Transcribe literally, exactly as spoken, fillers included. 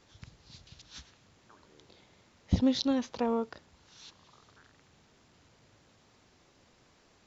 смешной островок